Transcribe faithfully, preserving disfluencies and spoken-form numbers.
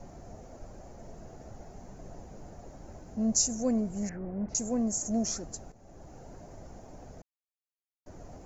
Ничего не вижу, ничего не слушать.